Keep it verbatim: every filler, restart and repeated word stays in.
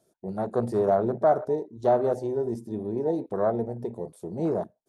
una considerable parte ya había sido distribuida y probablemente consumida.